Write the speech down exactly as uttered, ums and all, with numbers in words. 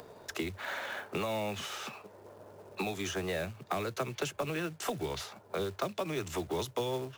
No, mówi, że nie, ale tam też panuje dwugłos. Tam panuje dwugłos, bo